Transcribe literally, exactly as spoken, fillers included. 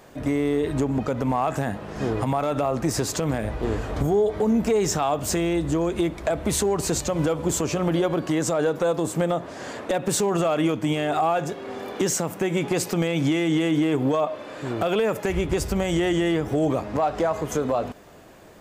कि जो मुकदमात हैं, हमारा अदालती सिस्टम है, वो उनके हिसाब से जो एक एपिसोड सिस्टम, जब कोई सोशल मीडिया पर केस आ जाता है तो उसमें ना एपिसोड्स आ रही होती हैं। आज इस हफ्ते की किस्त में ये ये ये हुआ, अगले हफ्ते की किस्त में ये ये होगा। वाह, क्या खूबसूरत बात।